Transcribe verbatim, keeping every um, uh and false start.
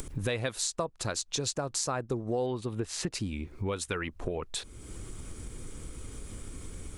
"They have stopped us just outside the walls of the city," was the report.